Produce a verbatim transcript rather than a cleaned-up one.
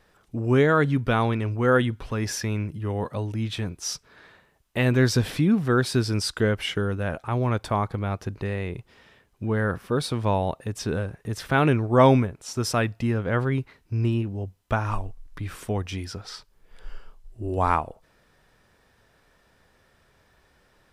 Where are you bowing and where are you placing your allegiance? And there's a few verses in Scripture that I want to talk about today where, first of all, it's a, it's found in Romans, this idea of every knee will bow before Jesus. Wow.